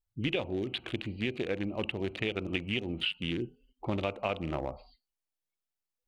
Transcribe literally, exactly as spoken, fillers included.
Wiederholt kritisierte er den autoritären Regierungsstil Konrad Adenauers.